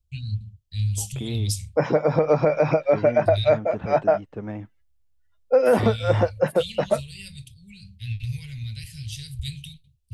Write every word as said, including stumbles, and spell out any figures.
فيلم آه، أسطورة اوكي. مثلا. فهمت فهمت الحتة دي، تمام. ففي نظرية بتقول إن هو لما دخل شاف بنته